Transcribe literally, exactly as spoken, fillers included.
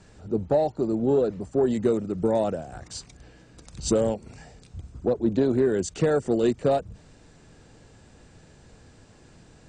the bulk of the wood before you go to the broad axe. So what we do here is carefully cut